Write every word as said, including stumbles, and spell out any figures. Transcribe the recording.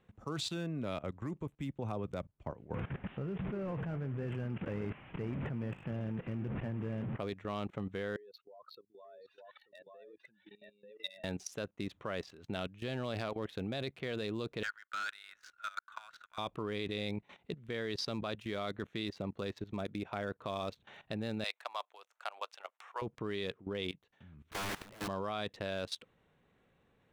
person, uh, a group of people? How would that part work? So this bill kind of envisions a state commission, independent, probably drawn from various walks of life, walks of and life, they would convene and, they would and set these prices. Now, generally how it works in Medicare, they look at everybody's uh, cost of operating. It varies some by geography. Some places might be higher cost, and then they come up with kind of what's an appropriate rate mm. for an M R I test